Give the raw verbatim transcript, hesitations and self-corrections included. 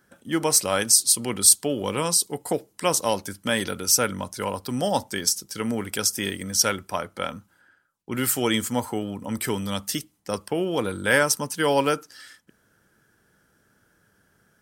Juba Slides så både spåras och kopplas allt ditt mejlade säljmaterial automatiskt till de olika stegen i säljpipen. Och du får information om kunderna tittat på eller läst materialet,